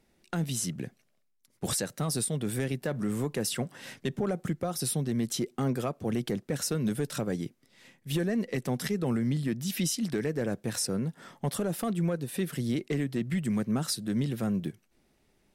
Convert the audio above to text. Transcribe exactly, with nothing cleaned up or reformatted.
invisibles. Pour certains, ce sont de véritables vocations, mais pour la plupart, ce sont des métiers ingrats pour lesquels personne ne veut travailler. Violaine est entrée dans le milieu difficile de l'aide à la personne entre la fin du mois de février et le début du mois de mars deux mille vingt-deux.